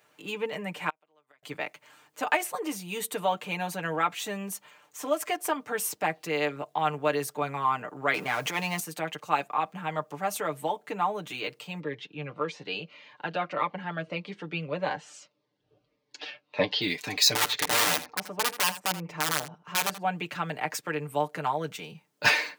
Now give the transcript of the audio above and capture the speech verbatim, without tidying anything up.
even in the capital of Reykjavik. So Iceland is used to volcanoes and eruptions, so let's get some perspective on what is going on right now. Joining us is Doctor Clive Oppenheimer, professor of volcanology at Cambridge University. Uh, Doctor Oppenheimer, thank you for being with us. Thank you. Thank you so much. Good morning. Also, what a fascinating title. How does one become an expert in volcanology?